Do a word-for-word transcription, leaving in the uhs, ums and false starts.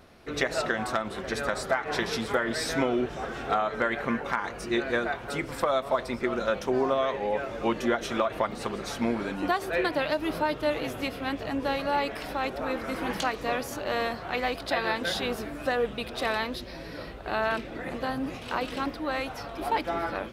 Jessica, in terms of just her stature, she's very small, uh, very compact. It, uh, do you prefer fighting people that are taller, or, or do you actually like fighting someone that's smaller than you? Doesn't matter. Every fighter is different, and I like fight with different fighters. Uh, I like challenge. She's a very big challenge, uh, and then I can't wait to fight with her.